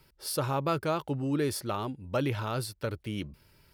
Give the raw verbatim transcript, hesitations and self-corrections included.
صحابہ کا قبولِ اسلام بلحاظ ترتیب